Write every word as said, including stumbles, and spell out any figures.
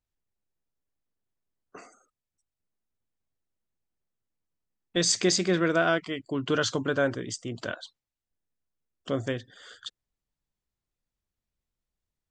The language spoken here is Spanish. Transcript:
Es que sí que es verdad que culturas completamente distintas. Entonces,